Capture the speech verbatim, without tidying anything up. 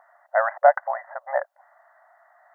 I respectfully submit.